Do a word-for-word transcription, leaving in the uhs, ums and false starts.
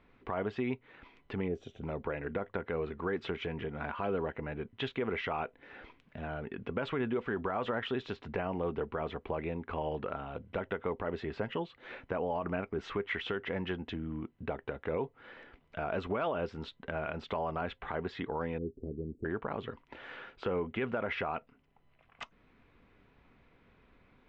privacy, to me, it's just a no-brainer. DuckDuckGo is a great search engine, and I highly recommend it. Just give it a shot. Uh, the best way to do it for your browser, actually, is just to download their browser plugin called uh, DuckDuckGo Privacy Essentials. That will automatically switch your search engine to DuckDuckGo, uh, as well as ins- uh, install a nice privacy-oriented plugin for your browser. So give that a shot.